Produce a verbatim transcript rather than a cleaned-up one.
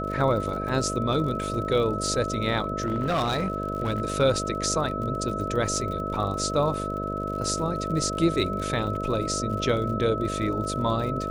However, as the moment for the girl's setting out drew nigh, when the first excitement of the dressing had passed off, a slight misgiving found place in Joan Durbeyfield's mind.